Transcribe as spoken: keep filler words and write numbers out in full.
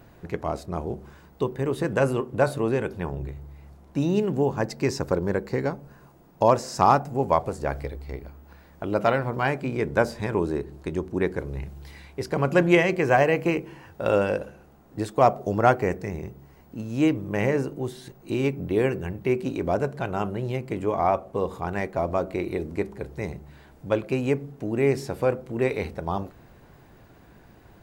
के पास ना हो तो फिर उसे दस दस रोज़े रखने होंगे। तीन वो हज के सफ़र में रखेगा और सात वो वापस जाके रखेगा। अल्लाह ताला ने फरमाया कि ये दस हैं रोज़े के जो पूरे करने हैं। इसका मतलब ये है कि ज़ाहिर है कि जिसको आप उम्रा कहते हैं, ये महज उस एक डेढ़ घंटे की इबादत का नाम नहीं है कि जो आप खाना काबा के इर्द गिर्द करते हैं, बल्कि ये पूरे सफ़र, पूरे एहतमाम